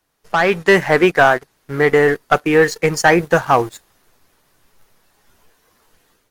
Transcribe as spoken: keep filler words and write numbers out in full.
Despite the heavy guard, Midir appears inside the house.